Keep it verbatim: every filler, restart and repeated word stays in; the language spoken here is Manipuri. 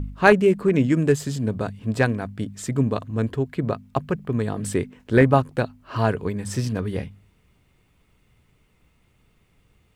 ꯍꯥꯏꯗꯤ ꯑꯩꯈꯣꯏꯅ ꯌꯨꯝꯗ ꯁꯤꯖꯤꯟꯅꯕ ꯍꯤꯟꯖꯥꯡ ꯅꯥꯄꯤ ꯁꯤꯒꯨꯝꯕ ꯃꯟꯊꯣꯛꯈꯤꯕ ꯑꯄꯠꯄ ꯃꯌꯥꯝꯁꯦ ꯂꯩꯕꯥꯛꯇ ꯍꯥꯔ ꯑꯣꯏꯅ ꯁꯤꯖꯤꯟꯅꯕ ꯌꯥꯏ꯫